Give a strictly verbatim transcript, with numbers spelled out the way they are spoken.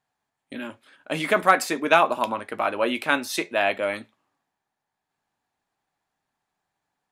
You know, you can practice it without the harmonica, by the way. You can sit there going.